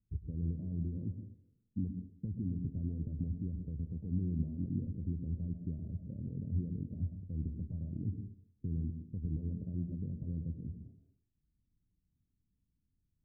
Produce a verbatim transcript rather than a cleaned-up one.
siellä oli Audion. Mutta toki mun pitää myöntää, että mua kiehtoo se koko muu maailma myös, että miten kaikkia aisteja voidaan hyödyntää entistä paremmin. Siinä on tosi monella brändillä vielä paljon tekemistä.